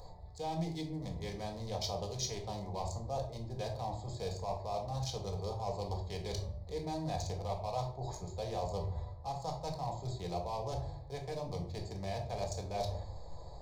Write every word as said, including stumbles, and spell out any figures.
Cəmi iyirmi min erməninin yaşadığı şeytan yuvasında indi də konstitusiya islahatlarına şıdırğı hazırlıq gedir. Erməni nəşri Hraparak bu xüsusda yazıb. Artsaqda konstitusiya ilə bağlı referendum keçirməyə tələsirlər.